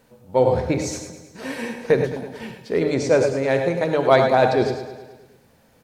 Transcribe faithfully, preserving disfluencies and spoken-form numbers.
boys. And Jamie says to me, I think I know why God just